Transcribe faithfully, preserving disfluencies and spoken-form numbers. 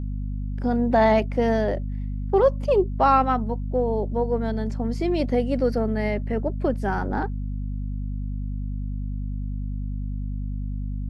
근데 그 프로틴 바만 먹고 먹으면은 점심이 되기도 전에 배고프지 않아?